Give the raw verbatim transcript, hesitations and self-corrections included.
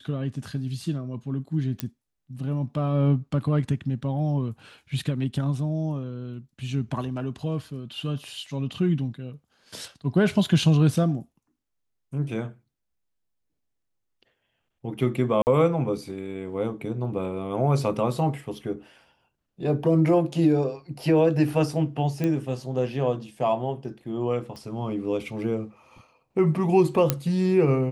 scolarité très difficile. Hein. Moi, pour le coup, j'ai été vraiment pas, pas correct avec mes parents euh, jusqu'à mes quinze ans. Euh, puis je parlais mal aux profs, euh, tout ça, ce genre de trucs. Donc, euh, donc ouais, je pense que je changerais ça, moi. Ok. Ok, ok, bah ouais, non, bah c'est. Ouais, ok, non, bah ouais, c'est intéressant. Puis je pense que il y a plein de gens qui, euh, qui auraient des façons de penser, des façons d'agir euh, différemment. Peut-être que, ouais, forcément, ils voudraient changer euh, une plus grosse partie.